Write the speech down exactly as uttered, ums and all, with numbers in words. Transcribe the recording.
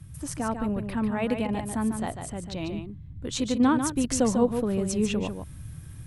The scalping would come right again at sunset, said Jane, but she did not speak so hopefully as usual.